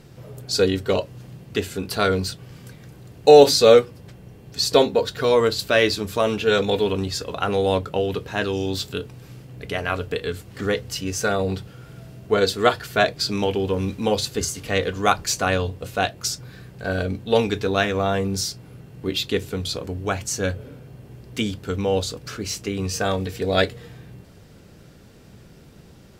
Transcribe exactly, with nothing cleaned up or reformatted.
so you've got different tones. Also, the Stompbox chorus, phase and flanger modelled on your sort of analogue older pedals that again add a bit of grit to your sound, whereas the rack effects are modelled on more sophisticated rack style effects, um, longer delay lines which give them sort of a wetter, deeper, more sort of pristine sound if you like.